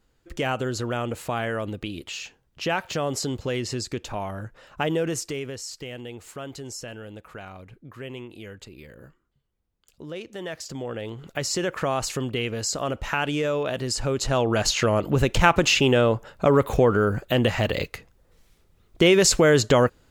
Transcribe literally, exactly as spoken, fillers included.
gathers around a fire on the beach. Jack Johnson plays his guitar. I notice Davis standing front and center in the crowd, grinning ear to ear. Late the next morning, I sit across from Davis on a patio at his hotel restaurant with a cappuccino, a recorder, and a headache. Davis wears dark